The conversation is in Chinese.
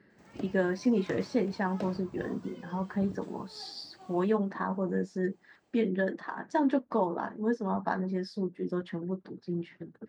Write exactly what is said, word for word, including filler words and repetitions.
一个心理学现象或是原理，然后可以怎么活用它，或者是辨认它，这样就够了。你为什么要把那些数据都全部读进去呢？